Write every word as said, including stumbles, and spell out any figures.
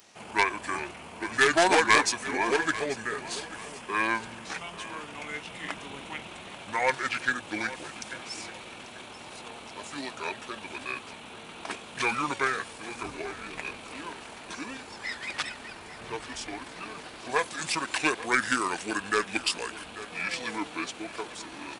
Right, okay. But Neds, call them Neds if you like. Why do they call them Neds? Um... Non-educated delinquent. Non-educated delinquent. I feel like I'm kind of a Ned. No, you're in a band. I feel like I want to be a Ned. Yeah. Really? I feel sorry for you. We'll have to insert a clip right here of what a Ned looks like. You usually wear baseball caps.